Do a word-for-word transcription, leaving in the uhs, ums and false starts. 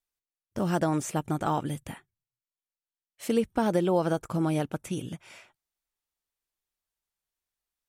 Då hade hon slappnat av lite. Filippa hade lovat att komma och hjälpa till.